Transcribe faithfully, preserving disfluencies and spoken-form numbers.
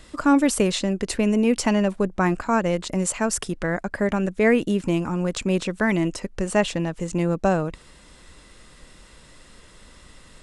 A conversation between the new tenant of Woodbine Cottage and his housekeeper occurred on the very evening on which Major Vernon took possession of his new abode.